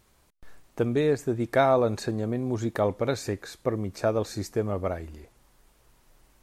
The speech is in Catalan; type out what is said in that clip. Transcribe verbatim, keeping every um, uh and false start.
També es dedicà a l'ensenyament musical per a cecs per mitjà del sistema Braille.